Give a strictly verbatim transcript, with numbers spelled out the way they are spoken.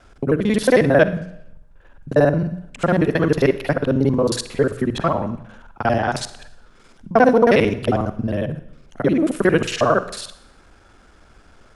What if you say Ned? Then, trying to imitate Captain Nemo's carefree tone, I asked, "By the way, gallant Ned, are you afraid of sharks?"